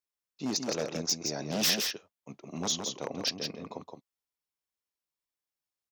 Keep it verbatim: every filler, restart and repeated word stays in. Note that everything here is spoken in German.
Die ist allerdings eher Nische und muss unter Umständen kommen.